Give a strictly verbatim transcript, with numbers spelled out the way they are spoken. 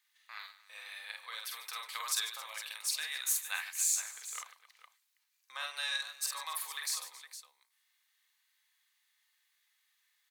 Mm. Eh, och jag tror inte de klarar sig utan varken Slay eller Snacks särskilt bra. Men eh, ska man få liksom